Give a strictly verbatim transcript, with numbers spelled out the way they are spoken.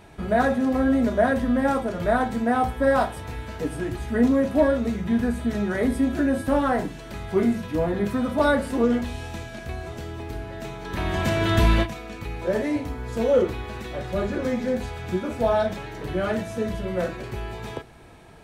Imagine learning, imagine math, and imagine math facts. It's extremely important that you do this during your asynchronous time. Please join me for the flag salute. Ready? Salute. I pledge allegiance to the flag of the United States of America.